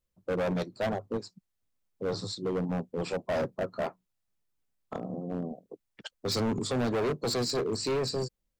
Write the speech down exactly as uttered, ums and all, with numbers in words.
pero americana, pues, por eso se lo llamó pues, ropa de paca. Uh, pues en su mayoría, pues ese, sí, ese es